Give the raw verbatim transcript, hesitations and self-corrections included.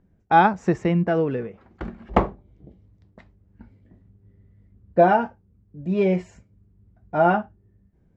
A sesenta W. K diez A